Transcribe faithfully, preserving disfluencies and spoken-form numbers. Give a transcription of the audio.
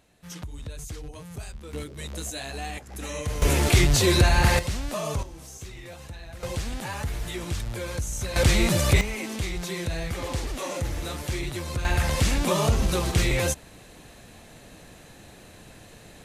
Csak úgy lesz jó, ha felpörög, mint az elektro. Kicsi lány, oh, szia, hello, átjut össze, mint két kicsi Lego. Oh, na figyelj már, mondom mi az